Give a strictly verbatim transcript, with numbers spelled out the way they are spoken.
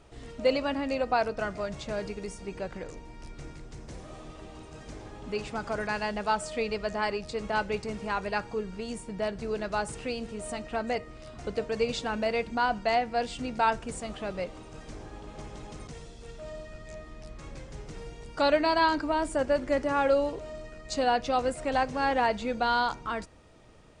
દિલ્હીમાં ઠંડીનો પારો ત્રણ પોઈન્ટ છ ડિગ્રી સુધી કકડ્યો. દેશમાં કોરોનાના નવા સ્ટ્રેને વધારી ચિંતા. બ્રિટનથી આવેલા કુલ વીસ દર્દીઓ નવા સ્ટ્રેનથી સંક્રમિત. ઉત્તર પ્રદેશના મેરઠમાં બે વર્ષની બાળકી સંક્રમિત. કોરોનાના આંકમાં સતત ઘટાડો. છેલ્લા ચોવીસ કલાકમાં રાજ્યમાં